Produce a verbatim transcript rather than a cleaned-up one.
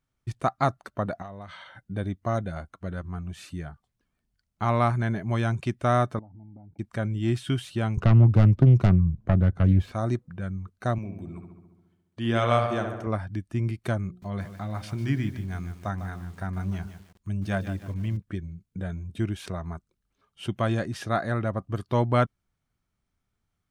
taat kepada Allah daripada kepada manusia. Allah nenek moyang kita telah membangkitkan Yesus yang kamu gantungkan pada kayu salib dan kamu bunuh. Dialah yang telah ditinggikan oleh Allah sendiri dengan tangan kanannya menjadi pemimpin dan juru selamat, supaya Israel dapat bertobat